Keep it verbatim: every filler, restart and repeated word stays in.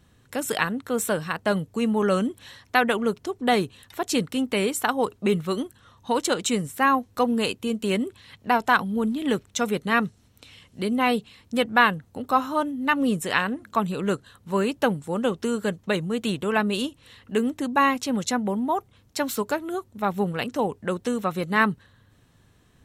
Các dự án cơ sở hạ tầng quy mô lớn tạo động lực thúc đẩy phát triển kinh tế xã hội bền vững, hỗ trợ chuyển giao công nghệ tiên tiến, đào tạo nguồn nhân lực cho Việt Nam. Đến nay, Nhật Bản cũng có hơn năm nghìn dự án còn hiệu lực với tổng vốn đầu tư gần bảy mươi tỷ đô la Mỹ, đứng thứ ba trên một trăm bốn mươi mốt trong số các nước và vùng lãnh thổ đầu tư vào Việt Nam.